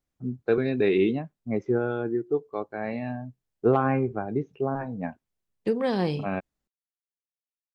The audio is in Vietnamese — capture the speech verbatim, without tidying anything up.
Tớ mới để ý nhá, ngày xưa YouTube có cái uh, like và dislike nhỉ. Đúng rồi. Mà